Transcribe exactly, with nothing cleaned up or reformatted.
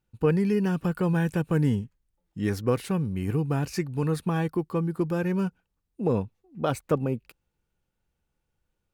कम्पनीले नाफा कमाए तापनि यस वर्ष मेरो वार्षिक बोनसमा आएको कमीको बारेमा म वास्तवमै